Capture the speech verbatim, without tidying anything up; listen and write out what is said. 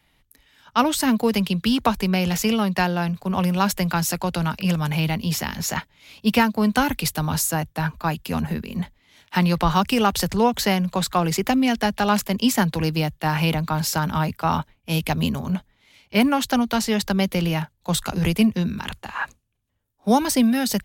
Alussa hän kuitenkin piipahti meillä silloin tällöin, kun olin lasten kanssa kotona ilman heidän isäänsä, ikään kuin tarkistamassa, että kaikki on hyvin. Hän jopa haki lapset luokseen, koska oli sitä mieltä, että lasten isän tuli viettää heidän kanssaan aikaa, eikä minun. En nostanut asioista meteliä, koska yritin ymmärtää. Huomasin myös, että